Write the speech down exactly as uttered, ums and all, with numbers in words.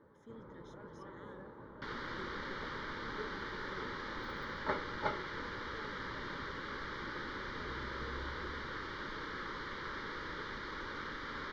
filtres passada.